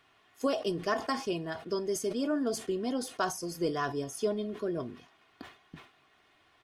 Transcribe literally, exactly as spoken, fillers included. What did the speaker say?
Fue en Cartagena donde se dieron los primeros pasos de la aviación en Colombia.